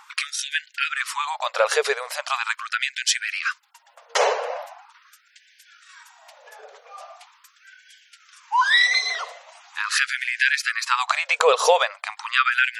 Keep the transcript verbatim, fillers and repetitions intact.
que un joven abre fuego contra el jefe de un centro de reclutamiento en Siberia. El jefe militar está en estado crítico. El joven que empuñaba el arma